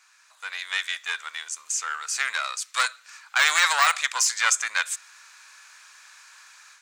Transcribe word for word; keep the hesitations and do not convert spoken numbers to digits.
than he maybe did when he was in the service. Who knows? But, I mean, we have a lot of people suggesting that